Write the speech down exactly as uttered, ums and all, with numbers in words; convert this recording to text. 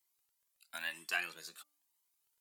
And then Daniel's basically